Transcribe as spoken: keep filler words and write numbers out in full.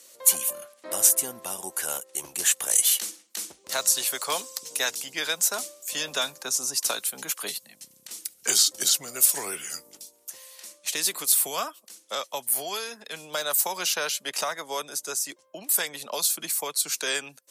Tiefen. Bastian Barucker im Gespräch. Herzlich willkommen, Gerd Gigerenzer. Vielen Dank, dass Sie sich Zeit für ein Gespräch nehmen. Es ist mir eine Freude. Ich stelle Sie kurz vor, äh, obwohl in meiner Vorrecherche mir klar geworden ist, dass Sie umfänglich und ausführlich vorzustellen